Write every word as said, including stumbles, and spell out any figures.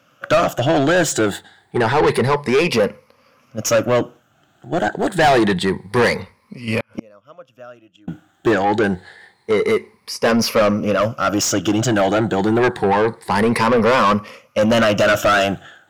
off the whole list of, you know, how we can help the agent. It's like, well, what what value did you bring? Yeah. You know, how much value did you build? And it, it stems from, you know, obviously getting to know them, building the rapport, finding common ground, and then identifying